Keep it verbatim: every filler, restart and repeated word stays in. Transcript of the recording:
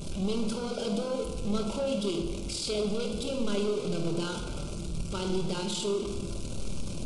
ꯃꯤꯡꯊꯣꯜ ꯑꯗꯨ ꯃꯈꯣꯏꯒꯤ ꯁꯦꯜꯋꯦꯠꯀꯤ ꯃꯥꯌꯣꯛꯅꯕꯗ ꯄꯥꯂꯤꯗꯁꯨ